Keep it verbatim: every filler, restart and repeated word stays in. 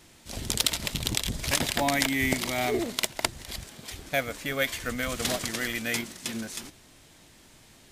That's why you um, have a few extra mil than what you really need in this